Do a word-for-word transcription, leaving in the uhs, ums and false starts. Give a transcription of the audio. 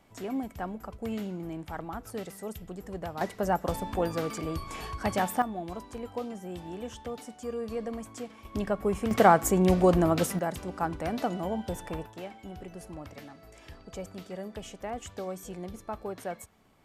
темы и к тому, какую именно информацию ресурс будет выдавать по запросу пользователей. Хотя в самом Ростелекоме заявили, что, цитирую ведомости, никакой фильтрации неугодного государству контента в новом поисковике не предусмотрено. Участники рынка считают, что сильно беспокоятся от